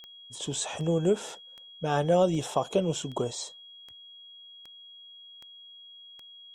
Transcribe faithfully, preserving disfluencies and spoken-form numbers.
S useḥnunef, meɛna ad yeffeɣ kan useggas.